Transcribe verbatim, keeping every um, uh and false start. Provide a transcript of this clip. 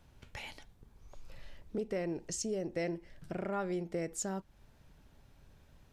Miten sienten ravinteet saa